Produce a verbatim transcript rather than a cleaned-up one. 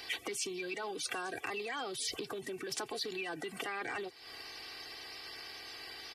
decidió ir a buscar aliados y contempló esta posibilidad de entrar a los